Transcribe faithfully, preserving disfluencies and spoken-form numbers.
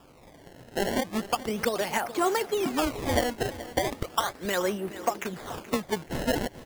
You fucking go to hell. Joe might be Aunt Millie, you fucking stupid